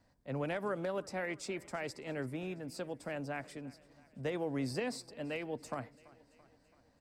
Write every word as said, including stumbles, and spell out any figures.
And whenever a military chief tries to intervene in civil transactions, they will resist and they will try.